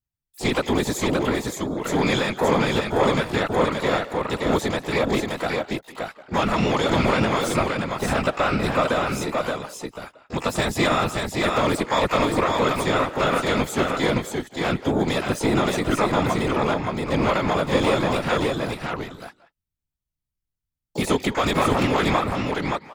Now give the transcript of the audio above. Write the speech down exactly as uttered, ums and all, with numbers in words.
Siitä tulisi, siitä tulisi suuri, suunnilleen kolme, kolme metriä korkea ja kuusi metriä pitkä. pitkä. Vanha muuri oli murenemassa ja häntä pänti katella, katella sitä. Mutta sen sijaan, sen sijaan, että olisi palkanut urakoitsija tai rakennusyhtiön, hän tuumi, että siinä olisi hyvä homma minulle ja nuoremmalle veljelleni Harrylle. Isuki pani vanhan muurin vanhan muurin